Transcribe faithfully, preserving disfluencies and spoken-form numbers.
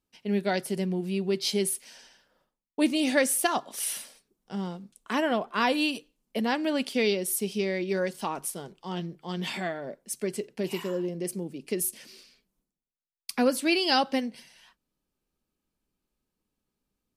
in regard to the movie, which is Whitney herself. Um, I don't know. I and I'm really curious to hear your thoughts on on on her, particularly yeah. in this movie, because I was reading up and